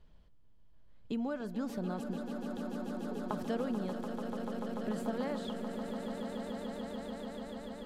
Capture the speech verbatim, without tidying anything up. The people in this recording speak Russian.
И мой разбился насмерть, а второй нет. Представляешь?